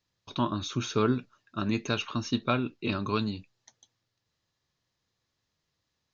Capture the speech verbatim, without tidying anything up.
Comportant un sous-sol, un étage principal et un grenier.